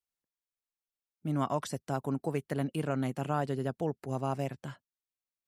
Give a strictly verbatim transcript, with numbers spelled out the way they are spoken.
Minua oksettaa, kun kuvittelen irronneita raajoja ja pulppuavaa verta.